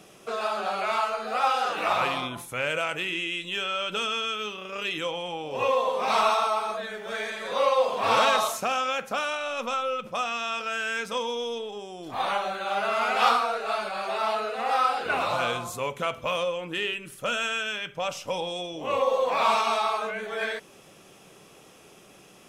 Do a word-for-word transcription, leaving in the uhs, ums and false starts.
Il fait la ligne de Rio. Et s'arrête à Valparaiso. Mais au Cap Horn, il ne fait pas chaud.